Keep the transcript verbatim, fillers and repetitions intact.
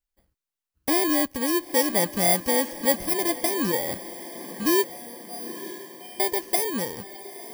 And your three favorite characters, they're trying to defend you. These... they defend me.